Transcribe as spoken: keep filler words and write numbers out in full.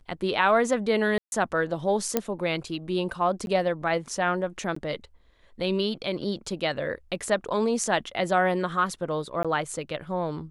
At the hours of dinner and supper, the whole Syphilgrante being called together by the sound of trumpet, they meet and eat together, except only such as are in the hospitals or lie sick at home.